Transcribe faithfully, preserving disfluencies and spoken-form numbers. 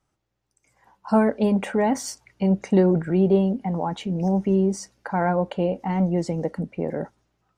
Her interests include reading and watching movies, karaoke, and using the computer.